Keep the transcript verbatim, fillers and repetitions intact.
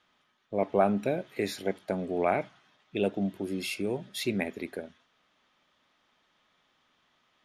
La planta és rectangular i la composició simètrica.